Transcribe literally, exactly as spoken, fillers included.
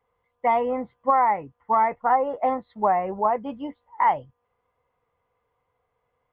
Stay and spray. Pray, pray, and sway. What did you say?